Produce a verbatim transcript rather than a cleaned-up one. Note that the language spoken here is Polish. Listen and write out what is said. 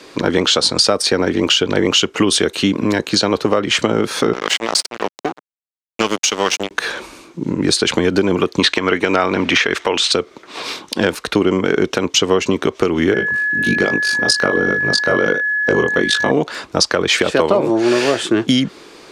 największa sensacja, największy, największy plus, jaki, jaki zanotowaliśmy w osiemnastym roku. Nowy przewoźnik. Jesteśmy jedynym lotniskiem regionalnym dzisiaj w Polsce, w którym ten przewoźnik operuje. Gigant na skalę, na skalę europejską, na skalę światową. Światową, no właśnie. I